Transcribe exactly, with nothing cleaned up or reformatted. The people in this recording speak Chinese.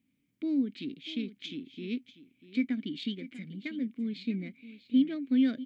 不只是纸，这到底是一个怎么样的故事呢？听众朋友